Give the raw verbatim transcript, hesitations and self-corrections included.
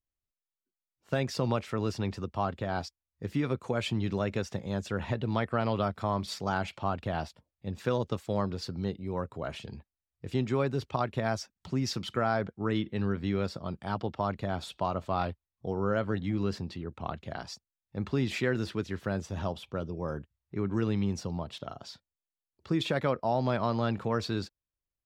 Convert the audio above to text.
Thanks so much for listening to the podcast. If you have a question you'd like us to answer, head to mikereinold.com slash podcast and fill out the form to submit your question. If you enjoyed this podcast, please subscribe, rate, and review us on Apple Podcasts, Spotify, or wherever you listen to your podcast. And please share this with your friends to help spread the word. It would really mean so much to us. Please check out all my online courses.